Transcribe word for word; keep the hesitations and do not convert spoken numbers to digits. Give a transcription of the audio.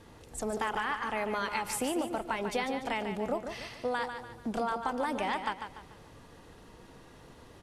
Sementara Arema F C memperpanjang tren buruk la, delapan laga tak